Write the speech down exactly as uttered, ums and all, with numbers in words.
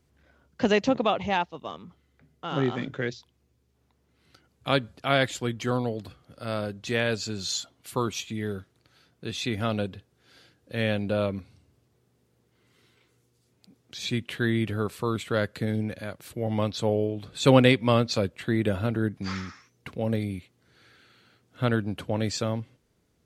because I took about half of them. Uh, what do you think, Chris? I I actually journaled uh, Jazz's first year that she hunted, and um, she treed her first raccoon at four months old. So in eight months, I treed one hundred twenty, one hundred twenty some.